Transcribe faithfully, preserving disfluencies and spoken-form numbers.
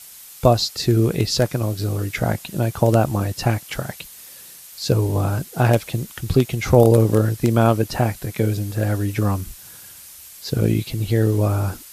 bus to a second auxiliary track, and I call that my attack track. So uh, I have con complete control over the amount of attack that goes into every drum. So you can hear uh,